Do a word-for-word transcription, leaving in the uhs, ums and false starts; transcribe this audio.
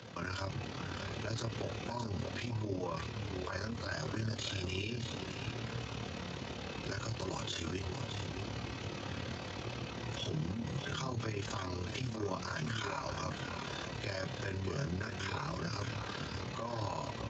นะครับและจะปกป้องพี่บัวไปตั้งแต่วินาทีนี้และก็ตลอดชีวิตผมเข้าไปฟังพี่บัวอ่านข่าวครับแกเป็นเหมือนนักข่าวนะครับก็